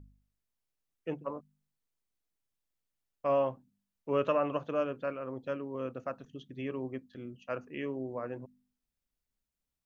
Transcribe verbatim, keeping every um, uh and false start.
انت بقى. اه. وطبعا رحت بقى بتاع الالوميتال ودفعت فلوس كتير وجبت ال- مش عارف ايه وبعدين